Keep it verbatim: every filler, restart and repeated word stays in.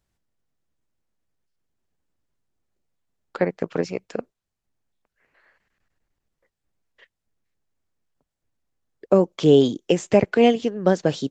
cuarenta por ciento. Ok, estar con alguien más bajito